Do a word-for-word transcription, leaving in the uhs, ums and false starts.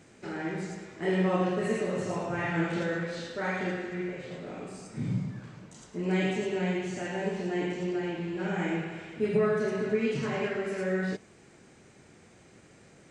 times and involved a physical assault by Hunter, which fractured three facial bones. In nineteen ninety-seven to nineteen ninety-nine, he worked in three tiger reserves